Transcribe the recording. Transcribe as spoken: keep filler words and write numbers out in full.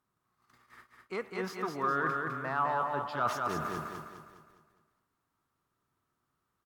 It is the word maladjusted.